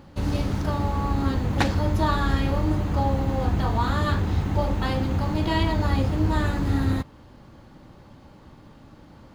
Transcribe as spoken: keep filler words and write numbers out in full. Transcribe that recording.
เย็นก่อนกูเข้าใจว่ามึงโกรธแต่ว่าโกรธไปมันก็ไม่ได้อะไรขึ้นมาไง